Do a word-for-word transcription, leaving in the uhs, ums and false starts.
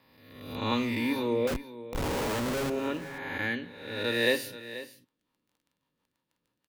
on the word Wonder Woman and rest